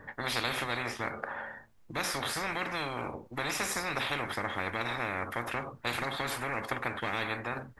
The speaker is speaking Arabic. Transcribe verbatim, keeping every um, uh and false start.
مش هنعيش في باريس لا. بس وخصوصا برضه باريس السيزون ده حلو بصراحة، هي بقى لها فترة، هي في الأول خالص في دوري الأبطال كانت واقعة جدا.